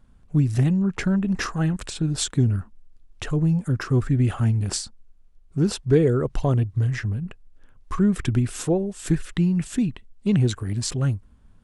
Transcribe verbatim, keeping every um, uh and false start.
We then returned in triumph to the schooner, towing our trophy behind us. This bear, upon measurement, proved to be full fifteen feet in his greatest length.